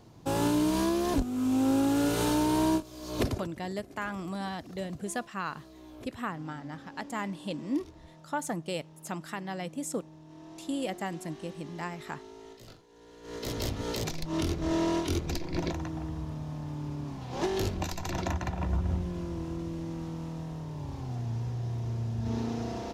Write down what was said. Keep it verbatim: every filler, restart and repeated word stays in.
ผลการเลือกตั้งเมื่อเดือนพฤษภาที่ผ่านมานะคะอาจารย์เห็นข้อสังเกตสำคัญอะไรที่สุดที่อาจารย์สังเกตเห็นได้ค่ะ